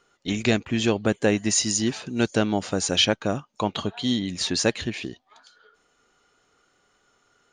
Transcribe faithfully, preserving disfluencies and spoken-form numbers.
Il gagne plusieurs batailles décisives, notamment face à Shaka, contre qui il se sacrifie.